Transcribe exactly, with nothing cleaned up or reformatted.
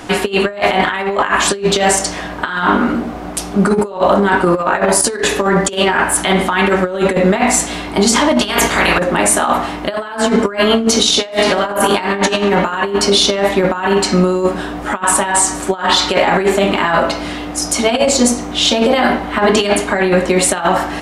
favorite, and I will actually just um, Google, not Google, I will search for dance and find a really good mix and just have a dance party with myself. It allows your brain to shift, it allows the energy in your body to shift, your body to move, process, flush, get everything out. So today is just shake it out, have a dance party with yourself.